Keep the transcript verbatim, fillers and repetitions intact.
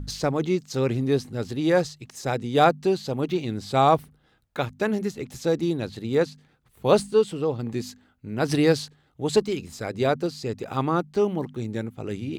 سمٲجی ژٲر ہٕنٛدِس نظریس، اقتصادِیات تہٕ سمٲجی انصاف، قحطن ہٕنٛدِس اقتصٲدی نظریس، فٲصلہٕ سوزو ہٕنٛدِس نظریس، وسعتی اقتصادِیات، صحت عامہ تہٕ مُلکہٕ ہٕنٛدٮ۪ن فلٲحی